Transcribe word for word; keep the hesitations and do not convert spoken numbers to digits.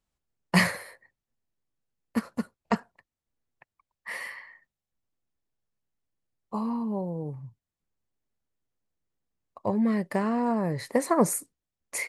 Oh, oh my gosh. That sounds